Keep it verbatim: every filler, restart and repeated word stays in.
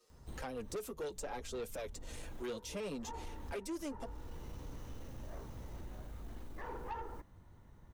kind of difficult to actually affect real change. I do think